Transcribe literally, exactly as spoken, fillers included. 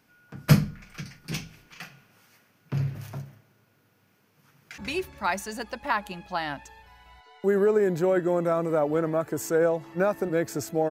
Beef prices at the packing plant. We really enjoy going down to that Winnemucca sale. Nothing makes us more